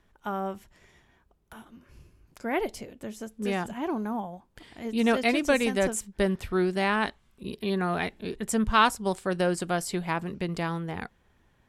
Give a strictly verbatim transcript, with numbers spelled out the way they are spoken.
of um, gratitude. There's a, there's, yeah. I don't know. It's, you know, anybody that's of, been through that, you know, it's impossible for those of us who haven't been down that